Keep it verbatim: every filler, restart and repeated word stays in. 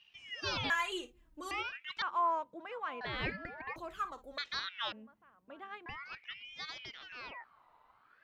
ไอ้มึงจะออกกูไม่ไหวแล้วเขาทำกับกูมาไม่ได้